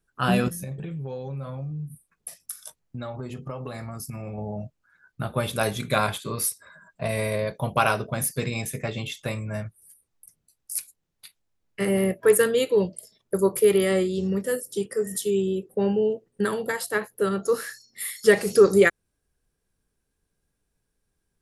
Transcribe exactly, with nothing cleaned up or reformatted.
Ah, eu sempre vou, não, não vejo problemas no, na quantidade de gastos, é, comparado com a experiência que a gente tem, né? É, pois, amigo, eu vou querer aí muitas dicas de como não gastar tanto, já que tu viaja.